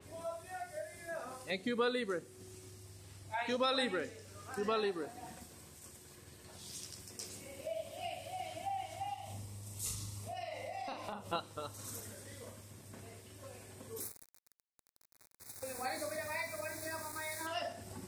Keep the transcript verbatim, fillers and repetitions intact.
En Cuba Libre. Cuba Libre. Cuba Libre.